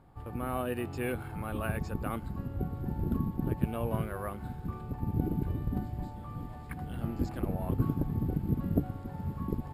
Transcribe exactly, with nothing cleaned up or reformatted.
But mile eighty-two, my legs are done. I can no longer run. I'm just gonna walk.